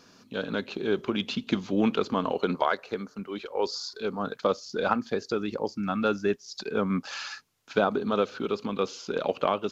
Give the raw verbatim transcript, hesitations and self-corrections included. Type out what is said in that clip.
ja in der äh, Politik gewohnt, dass man auch in Wahlkämpfen durchaus äh, mal etwas äh, handfester sich auseinandersetzt. Ähm, werbe immer dafür, dass man das auch da